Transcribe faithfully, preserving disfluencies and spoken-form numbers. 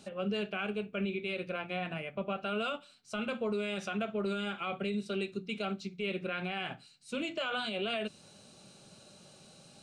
வந்து டார்கெட் பண்ணிக்கிட்டே இருக்கிறாங்க. நான் எப்ப பார்த்தாலும் சண்டை போடுவேன் சண்டை போடுவேன் அப்படின்னு சொல்லி குத்தி காமிச்சுக்கிட்டே இருக்கிறாங்க. சுனிதாலாம் எல்லா இடத்துல